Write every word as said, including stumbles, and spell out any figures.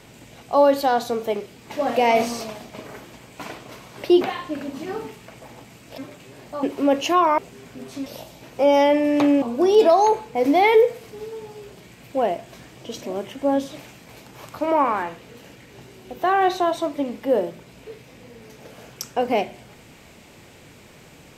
Oh, I saw something. What? Guys. Pig. Pikachu? Oh. Machamp. And Weedle. And then... What? Just Electabuzz? Come on. I thought I saw something good. Okay.